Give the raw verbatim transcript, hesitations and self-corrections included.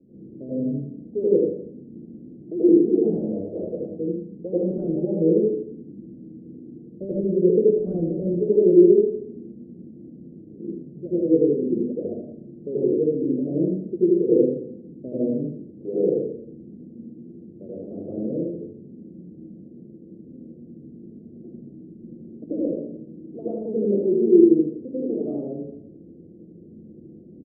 and spirit. Hey, you don't have all like that. One times one is, and to the fifth time, and what it is, you can't really repeat that. So it's going to be n to the fifth, n squared. That's my final answer. Okay, last thing that we'll do is simplify